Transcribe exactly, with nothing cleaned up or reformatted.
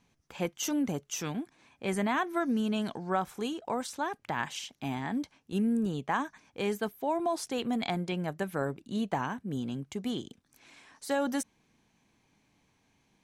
대충대충 is an adverb meaning roughly or slapdash, and 입니다 is the formal statement ending of the verb 이다, meaning to be. So this